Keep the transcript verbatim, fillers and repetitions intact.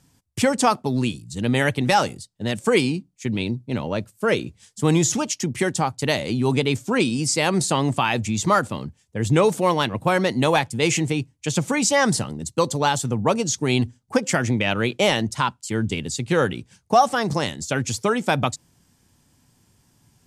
Pure Talk believes in American values, and that free should mean, you know, like free. So when you switch to Pure Talk today, you'll get a free Samsung five G smartphone. There's no four-line requirement, no activation fee, just a free Samsung that's built to last with a rugged screen, quick charging battery, and top-tier data security. Qualifying plans start at just thirty-five bucks.